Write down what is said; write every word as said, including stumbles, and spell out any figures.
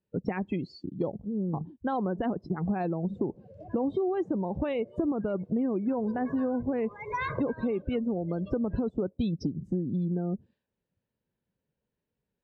家具使用。嗯，好，那我们再讲回来榕树，榕树为什么会这么的没有用，但是又会又可以变成我们这么特殊的地景之一呢？